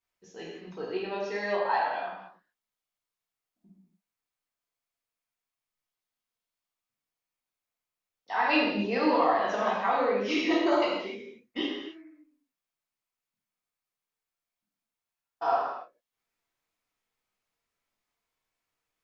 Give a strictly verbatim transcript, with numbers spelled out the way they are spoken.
Just, like, completely give up cereal? I don't know. I mean, you are, that's why I'm like, how are you like Oh.